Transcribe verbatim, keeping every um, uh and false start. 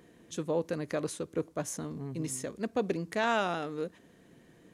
De volta naquela sua preocupação uhum. inicial. Não é para brincar...